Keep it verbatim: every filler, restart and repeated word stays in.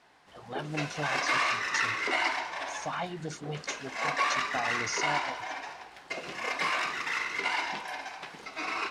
eleven tracks affected, five of which were captured by Lascelles.